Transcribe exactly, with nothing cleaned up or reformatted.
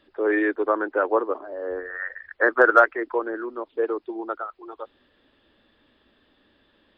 Estoy totalmente de acuerdo. Eh, es verdad que con el uno cero tuvo una, una